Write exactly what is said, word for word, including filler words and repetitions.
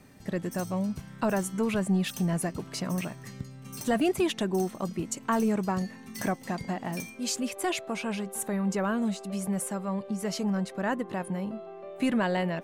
kredytową oraz duże zniżki na zakup książek. Dla więcej szczegółów odwiedź aliorbank kropka p l. Jeśli chcesz poszerzyć swoją działalność biznesową i zasięgnąć porady prawnej, firma Lenart